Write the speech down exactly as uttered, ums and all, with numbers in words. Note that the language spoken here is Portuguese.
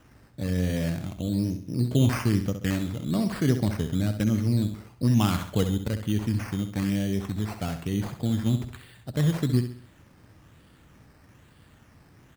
é, um, um conceito apenas, não que seria conceito, né? Apenas um, um marco ali para que esse ensino tenha esse destaque. É esse conjunto, até recebi